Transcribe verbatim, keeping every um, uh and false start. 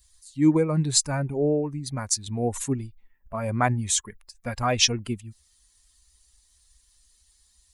You will understand all these matters more fully by a manuscript that I shall give you.